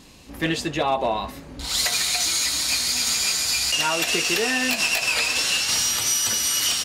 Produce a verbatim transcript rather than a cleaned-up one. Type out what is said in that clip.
Finish the job off. Now we kick it in.